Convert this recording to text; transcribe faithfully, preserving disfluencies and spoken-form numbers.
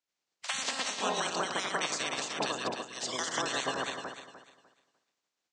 One rental property is